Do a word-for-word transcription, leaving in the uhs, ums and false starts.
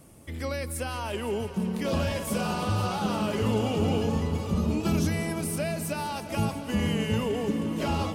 Klecaju, klecaju, držim se za kapiju, kapiju.